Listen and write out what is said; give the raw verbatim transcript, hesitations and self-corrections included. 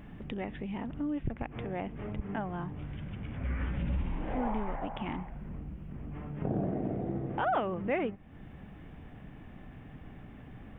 What do we actually have? Oh, we forgot to rest. Oh well. We'll do what we can. Oh, very